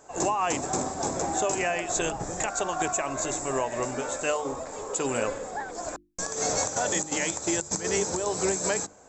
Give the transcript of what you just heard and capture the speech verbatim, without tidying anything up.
Wide. So yeah, it's a catalogue of chances for Rotherham, but still two nil. And in the eightieth minute, Will Grigg makes